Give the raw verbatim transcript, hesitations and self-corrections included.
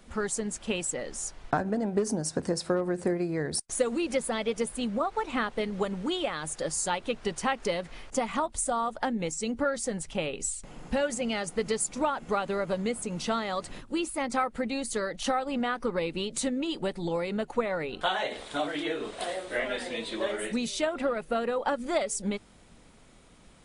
persons cases. I've been in business with this for over thirty years. So we decided to see what would happen when we asked a psychic detective to help solve a missing persons case. Posing as the distraught brother of a missing child, we sent our producer, Charlie McElravy, to meet with Lori McQuarrie. Hi, how are you? Very nice to meet you, Lori. We showed her a photo of this